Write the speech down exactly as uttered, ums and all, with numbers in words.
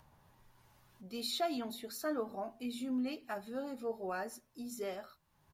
Des Chaillons-sur-Saint-Laurent est jumelée à Veurey-Voroize, Isère.